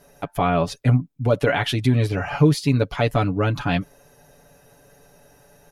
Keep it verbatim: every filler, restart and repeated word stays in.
files. And what they're actually doing is they're hosting the Python runtime